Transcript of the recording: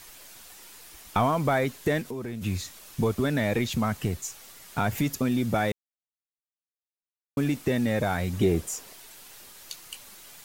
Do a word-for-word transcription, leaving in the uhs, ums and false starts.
I wan buy ten oranges, but when I reach market, I fit only buy only ten naira I get.